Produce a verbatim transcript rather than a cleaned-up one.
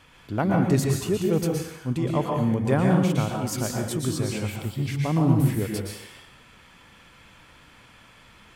lange diskutiert wird und die auch im modernen Staat Israel zu gesellschaftlichen Spannungen führt.